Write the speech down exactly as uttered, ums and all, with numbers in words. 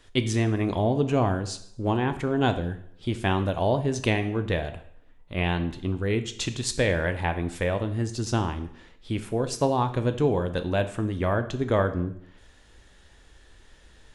Examining all the jars, one after another, he found that all his gang were dead, and, enraged to despair at having failed in his design, he forced the lock of a door that led from the yard to the garden,